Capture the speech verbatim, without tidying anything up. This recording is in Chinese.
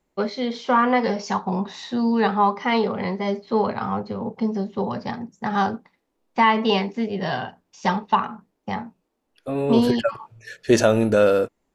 我是刷那个小红书，然后看有人在做，然后就跟着做这样子，然后加一点自己的想法，这样。哦，非你常非常的